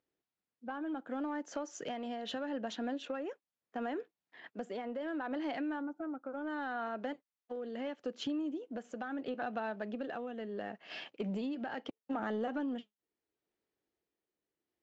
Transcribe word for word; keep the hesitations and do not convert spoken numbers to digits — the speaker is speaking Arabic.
باعمل مكرونة white sauce يعني هي شبه البشاميل شوية، تمام، بس يعني دايمًا باعملها يا إما مثلًا مكرونة بان أو اللي هي فوتوتشيني دي، بس باعمل إيه بقى، ب باجيب الأول ال الدقيق بقى كده مع اللبن مش